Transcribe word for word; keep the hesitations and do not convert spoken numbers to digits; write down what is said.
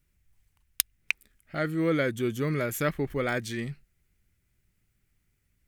hafi wole dzodzom le seƒoƒo la dzi.